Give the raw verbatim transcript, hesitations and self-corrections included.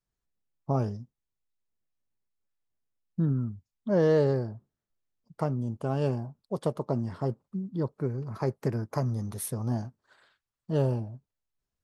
はい。うん。ええ、タンニンって、ええ、お茶とかに入っ、よく入ってるタンニンですよね。ええ。